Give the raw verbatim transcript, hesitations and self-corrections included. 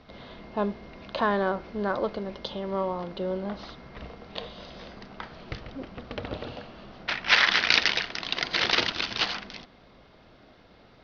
I'm kind of not looking at the camera while I'm doing this.